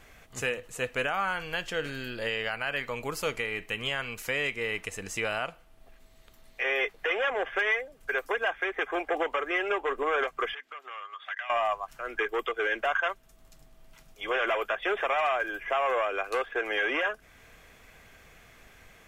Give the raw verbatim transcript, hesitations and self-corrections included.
¿Se, ¿Se esperaban, Nacho, el, eh, ganar el concurso? ¿Que tenían fe de que, que se les iba a dar? Eh, teníamos fe, pero después la fe se fue un poco perdiendo porque uno de los proyectos nos, nos sacaba bastantes votos de ventaja. Y bueno, la votación cerraba el sábado a las doce del mediodía.